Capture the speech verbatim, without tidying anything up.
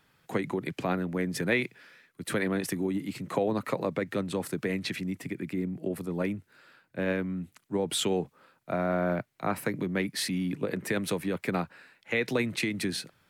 quite going to plan on Wednesday night. With twenty minutes to go, you, you can call on a couple of big guns off the bench if you need to get the game over the line, um, Rob. So uh, I think we might see, in terms of your kind of headline changes,